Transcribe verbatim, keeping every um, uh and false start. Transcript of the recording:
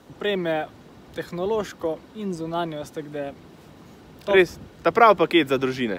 opreme tehnološko in zunanjost, tako da... Res, ta prav paket za družine.